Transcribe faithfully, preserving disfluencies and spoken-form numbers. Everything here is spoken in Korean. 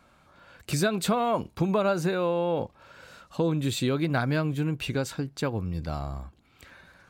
기상청 분발하세요. 허은주 씨, 여기 남양주는 비가 살짝 옵니다.